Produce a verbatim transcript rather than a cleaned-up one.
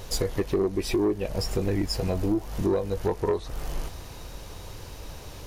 Я хотел бы сегодня остановиться на двух главных вопросах.